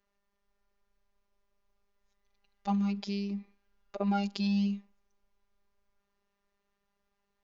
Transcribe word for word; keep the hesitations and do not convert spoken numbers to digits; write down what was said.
Помоги, помоги.